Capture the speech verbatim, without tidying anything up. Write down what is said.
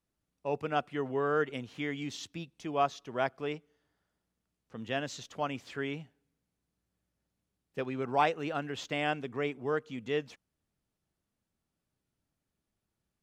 open up your word and hear you speak to us directly from Genesis twenty-three, that we would rightly understand the great work you did